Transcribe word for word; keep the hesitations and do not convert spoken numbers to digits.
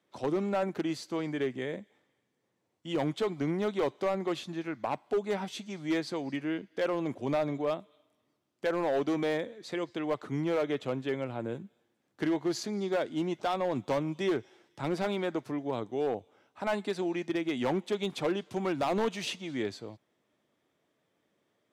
거듭난 그리스도인들에게 이 영적 능력이 어떠한 것인지를 맛보게 하시기 위해서 우리를 때로는 고난과 때로는 어둠의 세력들과 극렬하게 전쟁을 하는, 그리고 그 승리가 이미 따놓은 던딜 당상임에도 불구하고 하나님께서 우리들에게 영적인 전리품을 나눠주시기 위해서